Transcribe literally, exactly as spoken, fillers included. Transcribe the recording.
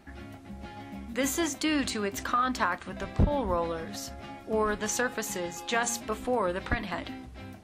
This is due to its contact with the pull rollers, or the surfaces just before the printhead.